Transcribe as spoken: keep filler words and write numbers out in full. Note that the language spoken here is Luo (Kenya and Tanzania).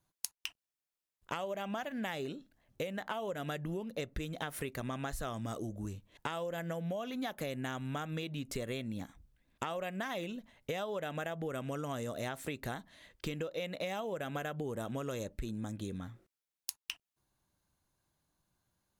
Aora mar Nile en aora maduong' e piny Afrika ma masawa ma ugwe. Aorano mol nyaka e nam ma Mediterania. Aora Nile e aora marabora moloyo e Afrika kendo en e aora marabora moloyo e piny mangima.